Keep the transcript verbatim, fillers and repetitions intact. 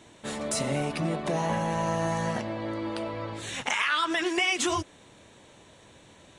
Take me back. I'm an angel.